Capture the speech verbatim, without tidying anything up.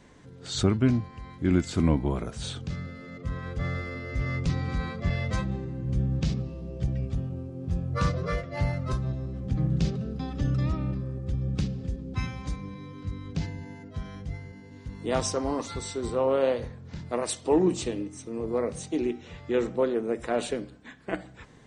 Srbin ili Crnogorac? Ja sam ono što se zove raspolućen Crnogorac, ili još bolje da kažem